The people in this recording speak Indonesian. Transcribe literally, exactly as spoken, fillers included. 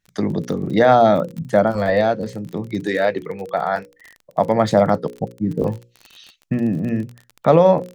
Betul betul. Ya jaranglah ya tersentuh gitu ya di permukaan, apa, masyarakat umum gitu. Mhm mhm. Kalau